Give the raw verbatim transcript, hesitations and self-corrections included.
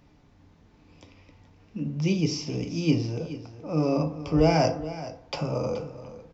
This is a Pratt